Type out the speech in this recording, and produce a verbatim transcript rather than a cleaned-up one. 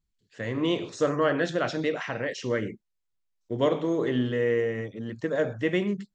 فاهمني؟ خصوصا نوع الناشفيل عشان بيبقى حراق شويه. وبرضو اللي, اللي بتبقى بديبنج